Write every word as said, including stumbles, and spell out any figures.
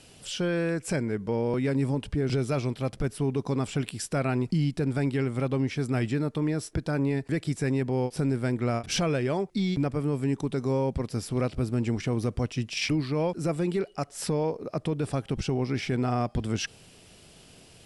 ceny, bo ja nie wątpię, że zarząd Radpecu dokona wszelkich starań i ten węgiel w Radomiu się znajdzie, natomiast pytanie w jakiej cenie, bo ceny węgla szaleją i na pewno w wyniku tego procesu Radpec będzie musiał zapłacić dużo za węgiel, a co, a to de facto przełoży się na podwyżki.